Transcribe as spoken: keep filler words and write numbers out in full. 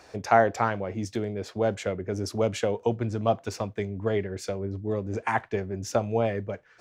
entire time while he's doing this web show, because this web show opens him up to something greater. So his world is active in some way, but